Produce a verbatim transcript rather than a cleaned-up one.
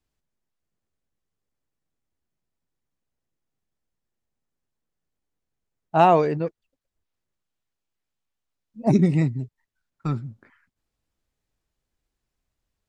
Ah, eu não...